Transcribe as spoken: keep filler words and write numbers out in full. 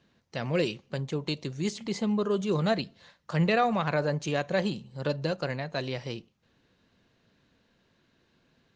त्यामुळे पंचवटी ते वीस डिसेंबर रोजी होणारी खंडेराव महाराजांची यात्राही रद्द करण्यात आली आहे.